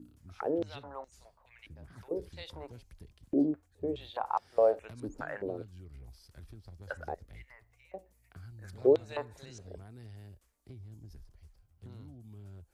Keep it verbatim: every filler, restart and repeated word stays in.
Ansammlung von Kommunikationstechnik und psychische Abläufe zu verändern. Das I N L P ist grundsätzlich